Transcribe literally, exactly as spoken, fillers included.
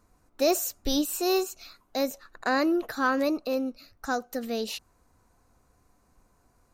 This species is uncommon in cultivation.